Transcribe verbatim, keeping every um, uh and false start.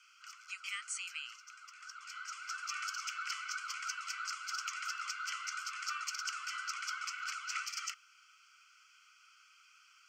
You can't see me.